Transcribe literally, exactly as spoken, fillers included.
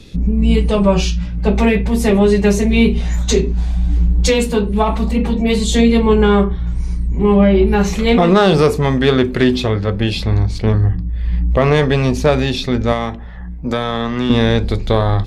Nije to baš, to prvi put se vozi, da se mi često dva po tri put mjesečno idemo na, ovaj, na Sljeme. Pa znaš da smo bili pričali da bi išli na Sljeme. Pa ne bi ni sad išli da, da nije eto to